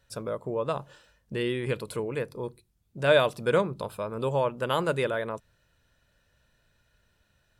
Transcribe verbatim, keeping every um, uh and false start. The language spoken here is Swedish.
sen börjar koda. Det är ju helt otroligt och det har jag alltid berömt dem för, men då har den andra delägaren